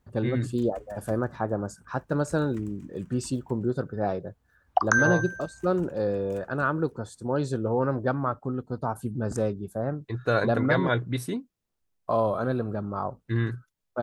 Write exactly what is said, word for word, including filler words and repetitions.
اكلمك امم. فيه يعني افهمك حاجه، مثلا حتى مثلا ال- البي سي الكمبيوتر بتاعي ده، لما انا اه. جيت اصلا آه، انا عامله كاستمايز، اللي هو انا مجمع كل قطعه فيه بمزاجي، فاهم؟ انت انت لما مجمع انا البي سي؟ اه انا اللي مجمعه. امم.